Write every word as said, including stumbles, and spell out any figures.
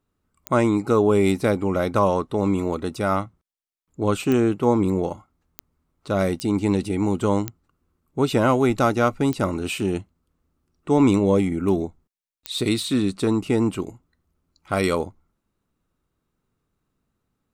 欢迎各位再度来到多明我的家，我是多明我。在今天的节目中，我想要为大家分享的是多明我语录，谁是真天主，还有